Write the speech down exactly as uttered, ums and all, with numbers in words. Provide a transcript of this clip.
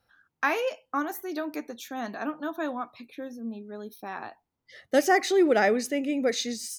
I honestly don't get the trend. I don't know if I want pictures of me really fat. That's actually what I was thinking, but she's